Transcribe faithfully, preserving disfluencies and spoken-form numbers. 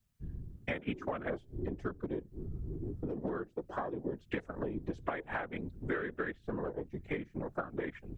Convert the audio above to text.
And each one has interpreted the words, the Pali words, differently, despite having very, very similar educational foundations.